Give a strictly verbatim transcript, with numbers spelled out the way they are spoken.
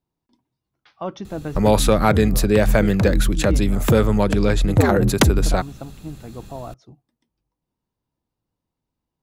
I'm also adding to the F M index, which adds even further modulation and character to the sound.